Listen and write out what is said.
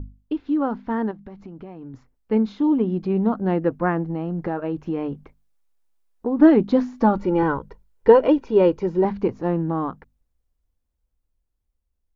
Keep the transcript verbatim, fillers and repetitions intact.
If you are a fan of betting games, then surely you do not know the brand name Go eighty-eight. Although just starting out, Go eighty-eight has left its own mark.